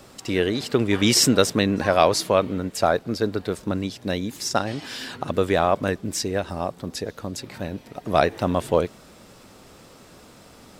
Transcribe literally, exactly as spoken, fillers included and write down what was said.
Die Richtung. Wir wissen, dass wir in herausfordernden Zeiten sind, da dürfen wir nicht naiv sein, aber wir arbeiten sehr hart und sehr konsequent weiter am Erfolg.